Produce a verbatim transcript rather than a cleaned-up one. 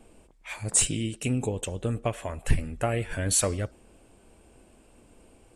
下次經過佐敦不妨停低享受一